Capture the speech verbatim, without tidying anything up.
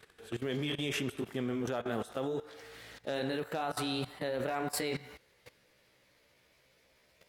řekněme, mírnějším stupněm mimořádného stavu. Nedochází v rámci